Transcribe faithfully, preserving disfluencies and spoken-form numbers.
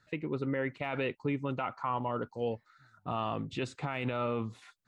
I think it was a Mary Cabot, Cleveland dot com article, um, just kind of